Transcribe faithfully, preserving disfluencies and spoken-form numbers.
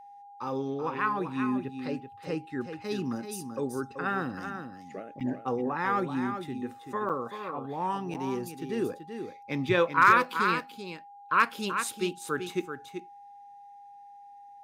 allow you to pay, take your payments over time, and allow you to defer how long it is to do it. And Joe, I can't, I can't speak for two.